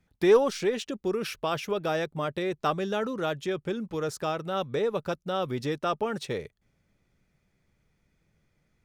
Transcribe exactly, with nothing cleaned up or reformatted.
તેઓ શ્રેષ્ઠ પુરુષ પાર્શ્વગાયક માટે તામિલનાડુ રાજ્ય ફિલ્મ પુરસ્કારના બે વખતના વિજેતા પણ છે.